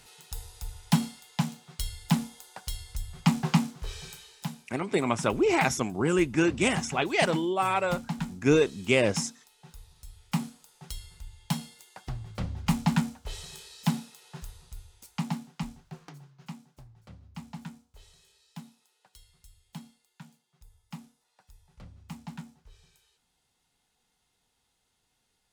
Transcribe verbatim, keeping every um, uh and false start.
And I'm thinking to myself, we had some really good guests. Like, we had a lot of good guests.